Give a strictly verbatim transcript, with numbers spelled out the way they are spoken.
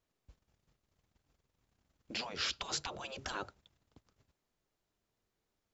джой что с тобой не так